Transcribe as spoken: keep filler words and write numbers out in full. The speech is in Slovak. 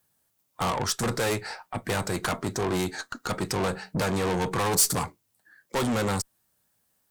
a o štvrtej a piatej kapitole, kapitole Danielovho proroctva. Poďme na